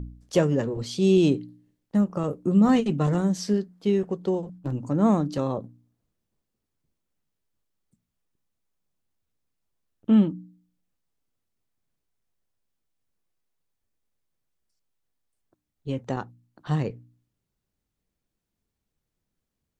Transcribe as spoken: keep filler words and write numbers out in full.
ちゃうだろうし、なんかうまいバランスっていうことなのかな、じゃあ。うん。言えた。はい。